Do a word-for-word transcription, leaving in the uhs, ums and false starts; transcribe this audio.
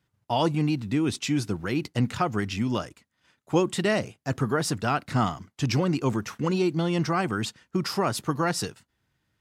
All you need to do is choose the rate and coverage you like. Quote today at Progressive dot com to join the over twenty-eight million drivers who trust Progressive.